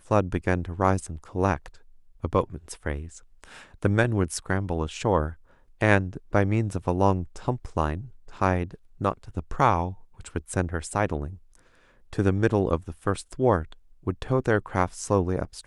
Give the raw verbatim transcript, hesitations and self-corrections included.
flood began to rise and collect, a boatman's phrase, the men would scramble ashore, and, by means of a long tump line tied, not to the prow, which would send her sidling, to the middle of the first thwart, would tow their craft slowly upstream.